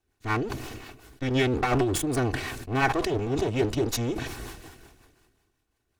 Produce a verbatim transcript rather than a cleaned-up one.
Phán. Tuy nhiên, bà bổ sung rằng Nga có thể muốn thể hiện thiện chí